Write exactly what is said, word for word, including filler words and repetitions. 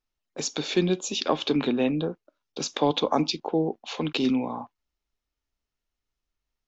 Es befindet sich auf dem Gelände des Porto Antico von Genua.